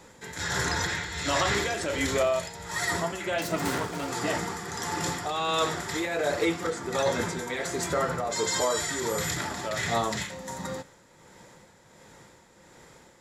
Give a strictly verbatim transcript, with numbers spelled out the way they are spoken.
Now, how many guys have you? Uh, how many guys have been working on this game? Um, we had an eight-person development team. We actually started off with far fewer. Um,